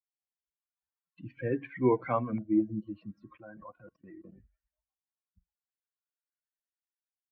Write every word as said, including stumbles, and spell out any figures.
Die Feldflur kam im Wesentlichen zu Kleinottersleben.